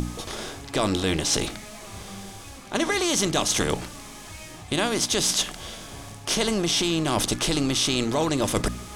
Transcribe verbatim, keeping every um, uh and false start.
gun lunacy. And it really is industrial. You know, it's just killing machine after killing machine, rolling off a